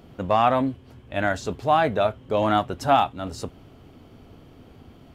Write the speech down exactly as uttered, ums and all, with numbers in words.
the bottom and our supply duct going out the top. Now the